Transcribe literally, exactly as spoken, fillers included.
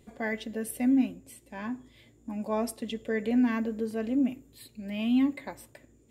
A parte das sementes, tá? Não gosto de perder nada dos alimentos, nem a casca.